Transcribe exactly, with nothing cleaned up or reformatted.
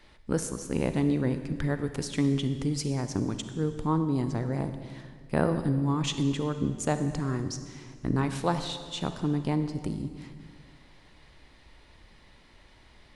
Listlessly, at any rate, compared with the strange enthusiasm which grew upon me as I read, "Go and wash in Jordan seven times, and thy flesh shall come again to thee,